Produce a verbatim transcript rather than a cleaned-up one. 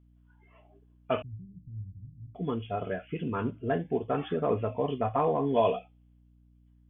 El Congrés va començar reafirmant la importància dels acords de pau a Angola.